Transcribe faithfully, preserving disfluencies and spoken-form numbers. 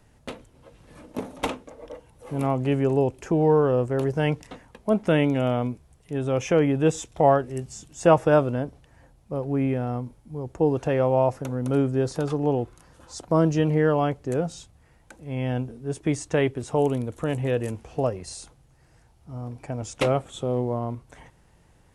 And I'll give you a little tour of everything. One thing um, is I'll show you this part. It's self-evident, but we um, will pull the tail off and remove this. It has a little sponge in here like this, and this piece of tape is holding the print head in place, um, kind of stuff. So um,